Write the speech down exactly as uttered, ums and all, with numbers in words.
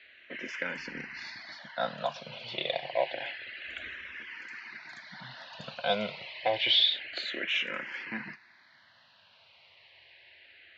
what this guy says. Um, nothing here. Okay. And I'll just switch up here.